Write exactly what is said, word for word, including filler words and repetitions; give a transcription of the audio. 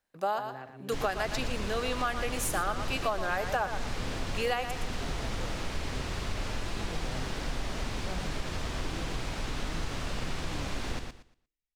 वा, दुकानाची ही नवी मांडणी सामकी कोंदळायता. गिरायक